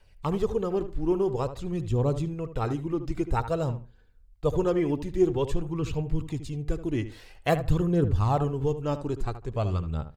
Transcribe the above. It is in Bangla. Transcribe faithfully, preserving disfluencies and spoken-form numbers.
আমি যখন আমার পুরনো বাথরুমের জরাজীর্ণ টালিগুলোর দিকে তাকালাম, তখন আমি অতীতের বছরগুলো সম্পর্কে চিন্তা করে এক ধরনের ভার অনুভব না করে থাকতে পারলাম না।